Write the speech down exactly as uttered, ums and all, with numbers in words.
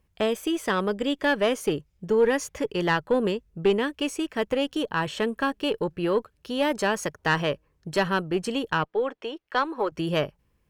ऐसी सामग्री का वैसे दूरस्थ इलाकों में बिना किसी खतरे की आशंका के उपयोग किया जा सकता है, जहां बिजली आपूर्ति कम होती है।